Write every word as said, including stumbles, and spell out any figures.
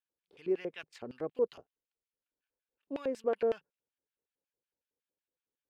खेलिरहेका छन् र पो त। म यसबाट